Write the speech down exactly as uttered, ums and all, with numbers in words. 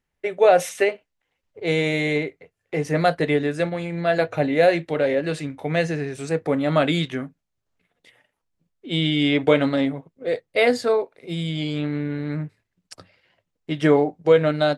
averiguaste, eh, ese material es de muy mala calidad y por ahí a los cinco meses eso se pone amarillo. Y bueno, me dijo eh, eso y, mm, y yo, bueno, nada,